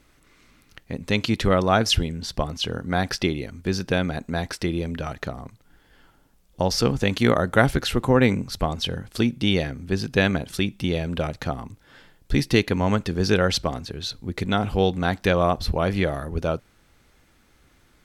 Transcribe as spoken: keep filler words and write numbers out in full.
And thank you to our live stream sponsor, Mac Stadium. Visit them at mac stadium dot com. Also, thank you our graphics recording sponsor, Fleet D M. Visit them at fleet d m dot com. Please take a moment to visit our sponsors. We could not hold Mac DevOps Y V R without